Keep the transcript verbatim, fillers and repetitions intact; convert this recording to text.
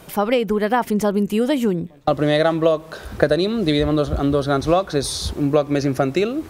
Febrer durarà fins al vint-i-u de juny. El primer gran bloc que tenim, dividim en dos, en dos grans blocs, és un bloc més infantil,